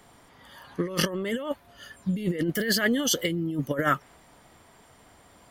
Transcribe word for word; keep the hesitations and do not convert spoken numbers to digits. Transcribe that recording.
Los Romero viven tres años en Ñuporá.